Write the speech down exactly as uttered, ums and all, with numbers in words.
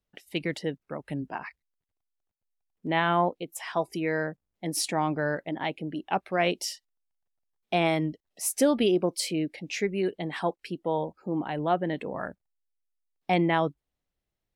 figurative broken back. Now it's healthier and stronger, and I can be upright and still be able to contribute and help people whom I love and adore. And now